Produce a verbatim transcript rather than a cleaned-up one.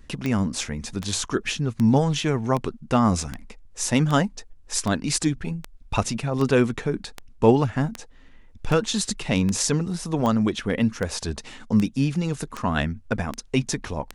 arguably answering to the description of Monsieur Robert Darzac. Same height, slightly stooping, putty-coloured overcoat, bowler hat, purchased a cane similar to the one in which we're interested on the evening of the crime about eight o'clock